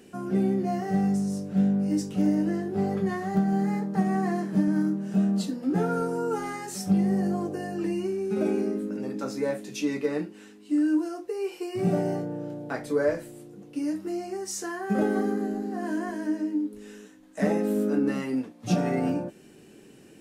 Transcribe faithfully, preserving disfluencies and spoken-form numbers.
Loneliness is killing me now. You know I still believe. And then it does the F to G again. You will be here. Back to F. Give me a sign. F and then G.